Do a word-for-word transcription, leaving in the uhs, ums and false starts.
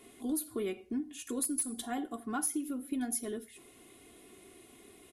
Großprojekten stoßen zum Teil auf massive finanzielle